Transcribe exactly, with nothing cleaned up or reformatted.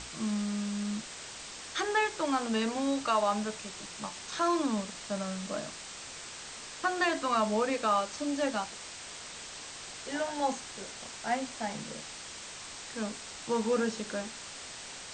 음 한 달 동안 외모가 완벽해져. 막 차은우로 변하는 거예요. 한 달 동안 머리가 천재가 돼. 일론 머스크, 막 아인슈타인 뭐. 그럼 뭐 고르실 거예요?